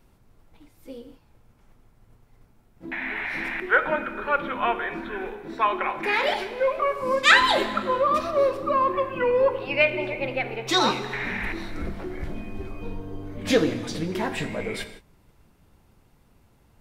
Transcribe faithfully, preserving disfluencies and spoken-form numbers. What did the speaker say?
I see. We're going to cut you up into sauerkraut. Daddy? Daddy! You guys think you're gonna get me to Jillian! Jillian must have been captured by those